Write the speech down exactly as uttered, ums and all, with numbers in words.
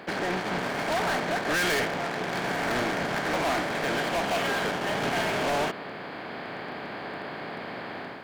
Oh my goodness. Really? Come on. Yeah, let's walk out.